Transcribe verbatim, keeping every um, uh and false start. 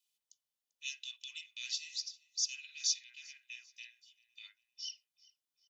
Cuando por invases s'ha relacionat amb el del Nimbagus.